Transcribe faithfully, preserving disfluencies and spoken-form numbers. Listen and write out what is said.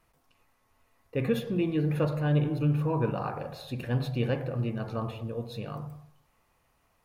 Der Küstenlinie sind fast keine Inseln vorgelagert, sie grenzt direkt an den Atlantischen Ozean.